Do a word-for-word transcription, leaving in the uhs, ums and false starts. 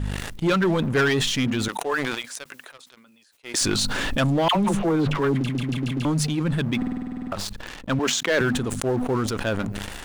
He underwent various changes according to the accepted custom in these cases, and long before the story began, bones even had been dust and were scattered to the four quarters of heaven.